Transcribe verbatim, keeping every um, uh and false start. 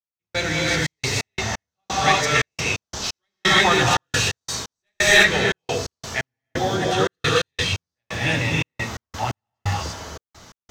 better use right there. And more jurisdiction on